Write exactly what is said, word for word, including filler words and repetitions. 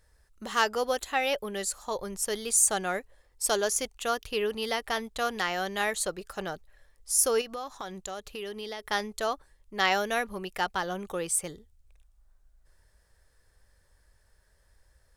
ভাগবথাৰে ঊনৈছ শ ঊনচল্লিছ চনৰ চলচ্চিত্ৰ থিৰুনীলাকান্ত নায়নাৰ ছবিখনত চৈব সন্ত থিৰুনীলাকান্ত নায়নাৰ ভূমিকা পালন কৰিছিল।